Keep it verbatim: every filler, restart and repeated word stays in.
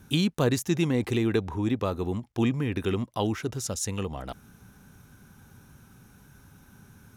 ഈ പരിസ്ഥിതി മേഖലയുടെ ഭൂരിഭാഗവും പുൽമേടുകളും ഔഷധസസ്യങ്ങളുമാണ്.